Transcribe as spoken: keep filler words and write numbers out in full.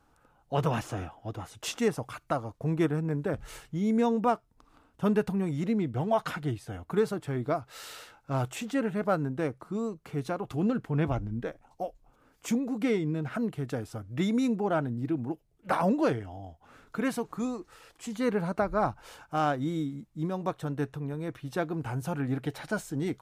얻어왔어요. 얻어와서 취재해서 갔다가 공개를 했는데 이명박 전 대통령 이름이 명확하게 있어요. 그래서 저희가 아, 취재를 해봤는데 그 계좌로 돈을 보내봤는데 어, 중국에 있는 한 계좌에서 리밍보라는 이름으로 나온 거예요. 그래서 그 취재를 하다가 아, 이 이명박 전 대통령의 비자금 단서를 이렇게 찾았으니